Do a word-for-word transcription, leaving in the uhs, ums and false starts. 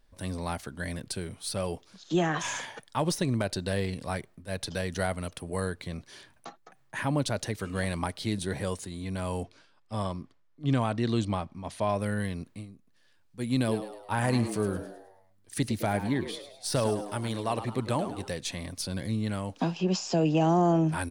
things in life for granted too. So yes, I was thinking about today, like that today, driving up to work, and how much I take for granted. My kids are healthy, you know. Um, you know, I did lose my my father, and, and but you know, I had him for fifty-five years. So I mean, a lot of people don't get that chance, and, and you know. Oh, he was so young. I